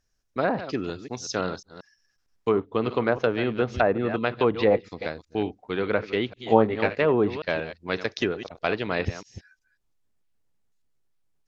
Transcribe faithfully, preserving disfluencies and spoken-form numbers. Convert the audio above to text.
Mas é aquilo, funciona. Pô, quando começa a vir o dançarino do Michael Jackson, cara. Pô, coreografia icônica até hoje, cara. Mas aquilo, atrapalha demais.